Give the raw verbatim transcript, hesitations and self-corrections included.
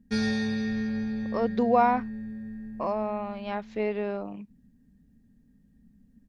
अ, दुआ, अ, या फिर